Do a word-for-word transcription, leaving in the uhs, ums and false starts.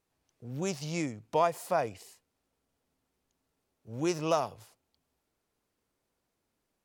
with you by faith, with love.